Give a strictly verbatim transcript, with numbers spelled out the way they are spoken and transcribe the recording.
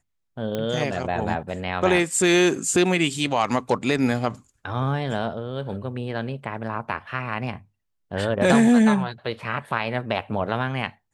เออใช่แบบแบบแบครับผมบเป็นแนวแบบก็เลยซื้อซื้อไม่ดีคีย์บอร์ดมากดเล่นนะครับ อ๋อเหรอเออผมก็มีตอนนี้กลายเป็นราวตากผ้าเนี่ยเออเดี๋ยวต้องต้อง ไปชาร์จไฟนะแบตหมดแล้วมั้งเนี่ย